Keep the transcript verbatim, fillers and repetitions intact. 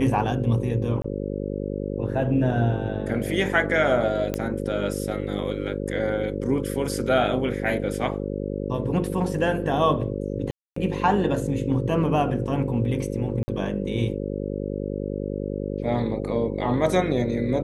على قد ما تقدر. وخدنا كان في حاجة انت استنى اقول لك، برود فورس ده اول حاجة صح؟ هو برود فورس ده انت اه بت- بتجيب حل، بس مش مهتم بقى بالتايم كومبلكستي ممكن تبقى قد ايه. فاهمك اه. عامة يعني